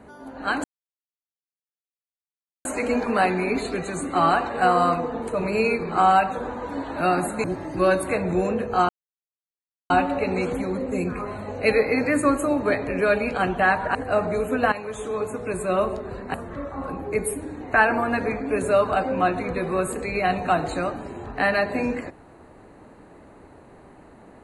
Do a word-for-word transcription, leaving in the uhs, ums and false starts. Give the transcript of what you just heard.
I'm sticking to my niche, which is art. Um, for me, art, uh, words can wound, art, art can make you think. It, it is also really untapped, a beautiful language to also preserve. It's paramount that we preserve our multi-diversity and culture, and I think